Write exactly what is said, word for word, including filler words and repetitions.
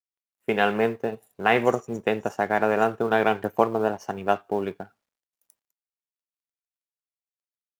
Finalmente, Nyborg intenta sacar adelante una gran reforma de la sanidad pública.